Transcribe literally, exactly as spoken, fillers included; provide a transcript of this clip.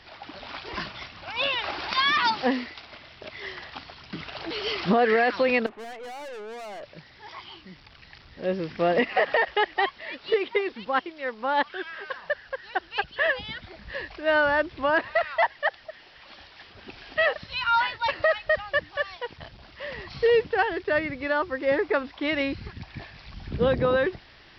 Mud wrestling in the front yard or what? This is funny. She keeps biting your butt. No, that's funny. She always like bites on the butt. She's trying to tell you to get off her. Here comes Kitty. Look, go there.